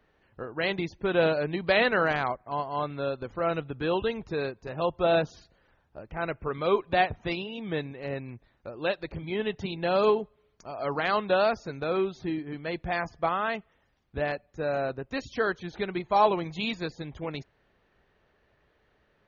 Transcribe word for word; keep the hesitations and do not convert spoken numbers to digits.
Randy's put a, a new banner out on, on the, the front of the building to, to help us uh, kind of promote that theme and, and uh, let the community know uh, around us and those who, who may pass by that uh, that this church is going to be following Jesus in twenty